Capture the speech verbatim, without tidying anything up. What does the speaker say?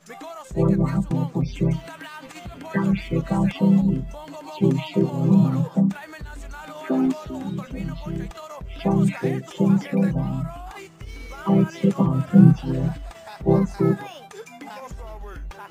Mi coro sí que tiene su mongo. Tú te blandito en Puerto Rico dice mongo. Mongo, mongo, mongo, mongo. Tráeme el nacional o el golo. Junto al vino, concha y toro. Como si a esto tu paquete coro. Vamos a